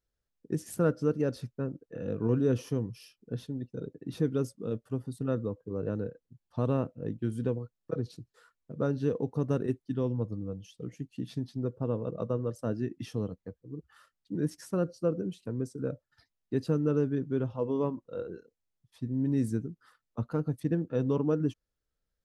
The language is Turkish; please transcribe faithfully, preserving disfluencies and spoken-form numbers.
Eski sanatçılar gerçekten e, rolü yaşıyormuş. Ya şimdikiler işe biraz e, profesyonel bakıyorlar. Yani para e, gözüyle baktıkları için ya bence o kadar etkili olmadığını ben düşünüyorum. Çünkü işin içinde para var. Adamlar sadece iş olarak yapıyor bunu. Şimdi eski sanatçılar demişken mesela geçenlerde bir böyle Hababam e, filmini izledim. Bak kanka film e, normalde